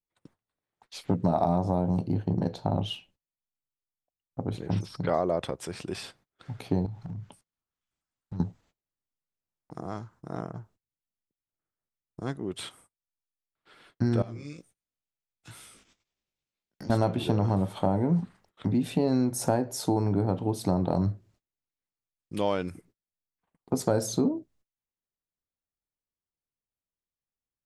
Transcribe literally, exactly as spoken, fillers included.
Ich würde mal A sagen, Eremitage. Aber ich Nee, kann es es ist nicht. Gala tatsächlich. Okay. Hm. Ah, ah, na gut. Hm. Dann Dann müssen habe ich hier nochmal wir eine Frage. Wie vielen Zeitzonen gehört Russland an? neun. Das weißt du?